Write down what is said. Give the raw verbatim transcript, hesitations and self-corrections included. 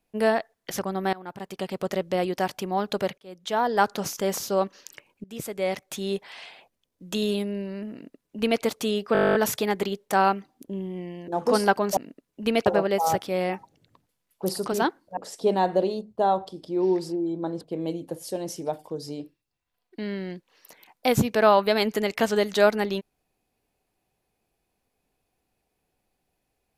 secondo me è una pratica che potrebbe aiutarti molto, perché già l'atto stesso di sederti, di, di metterti con la schiena dritta, mh, no, con la cons- di consapevolezza che... Questo Cosa? Qui, schiena dritta, occhi chiusi, mani che in meditazione si va così. Mm. Eh sì, però ovviamente nel caso del journaling